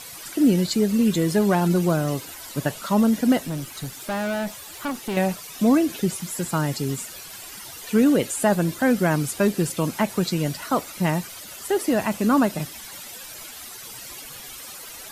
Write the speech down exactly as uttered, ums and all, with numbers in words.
community of leaders around the world with a common commitment to fairer, healthier, more inclusive societies. Through its seven programs focused on equity and healthcare, socioeconomic